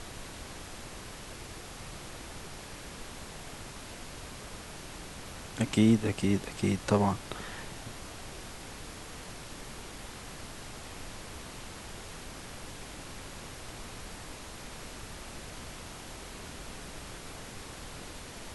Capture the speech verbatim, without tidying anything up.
اكيد اكيد اكيد طبعا.